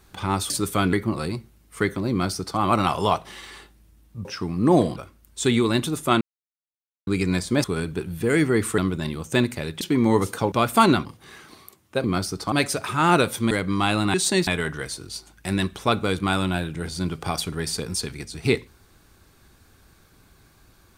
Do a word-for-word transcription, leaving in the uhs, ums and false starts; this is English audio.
pass the phone frequently, frequently, most of the time, I don't know, a lot. Natural norm. So you will enter the phone, you get an S M S word, but very, very frequently then you authenticate it. Just be more of a cult by phone number. That most of the time makes it harder for me to grab mailing addresses and then plug those mailing addresses into password reset and see if it gets a hit.